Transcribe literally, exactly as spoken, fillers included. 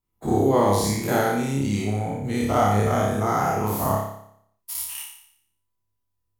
kó wa òsíkà ní ìwọ̀n mẹ́ta mẹ́tàdínláàádọ́fà.